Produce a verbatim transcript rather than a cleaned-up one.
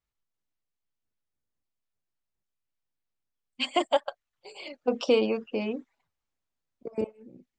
Ok, ok. Eh,